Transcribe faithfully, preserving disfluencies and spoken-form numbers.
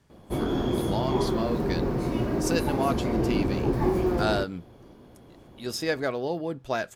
long smoke and sitting and watching the T V. Um, you'll see I've got a little wood platform